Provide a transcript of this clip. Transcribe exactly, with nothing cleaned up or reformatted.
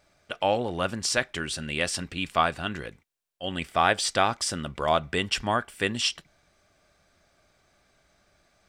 all eleven sectors in the S and P five hundred. Only five stocks in the broad benchmark finished